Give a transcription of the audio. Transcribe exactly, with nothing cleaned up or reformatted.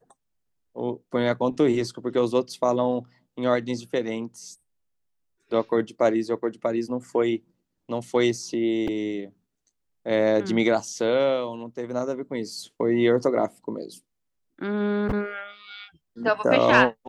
põe a conta o risco, porque os outros falam em ordens diferentes do Acordo de Paris, e o Acordo de Paris não foi, não foi esse é, hum. de migração, não teve nada a ver com isso, foi ortográfico mesmo. Hum, então, então vou fechar.